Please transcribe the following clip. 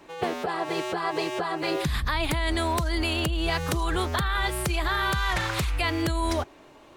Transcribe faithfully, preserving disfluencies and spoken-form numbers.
Pavé, pavé, pavé, I had no only a cool of